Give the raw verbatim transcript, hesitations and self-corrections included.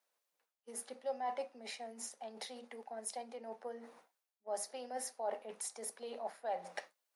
His diplomatic mission's entry to Constantinople was famous for its display of wealth.